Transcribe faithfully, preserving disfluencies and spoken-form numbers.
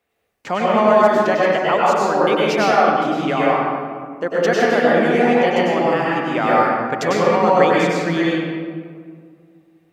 Tony Pollard is projected to outscore Nick Chubb in P P R. Their projections are nearly identical in half P P R, but Tony Pollard ranks supreme